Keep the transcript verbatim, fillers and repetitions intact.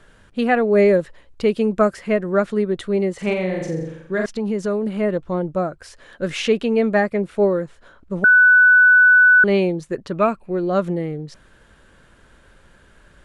He had a way of taking Buck's head roughly between his hands and resting his own head upon Buck's, of shaking him back and forth, the names that to Buck were love names.